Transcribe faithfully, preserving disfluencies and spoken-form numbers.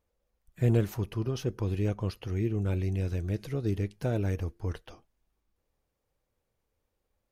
En el futuro se podría construir una línea de metro directa al aeropuerto.